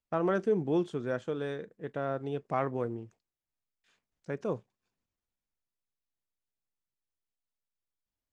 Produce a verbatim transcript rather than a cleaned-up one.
তার মানে তুমি বলছো যে আসলে এটা নিয়ে পারবো আমি, তাই তো?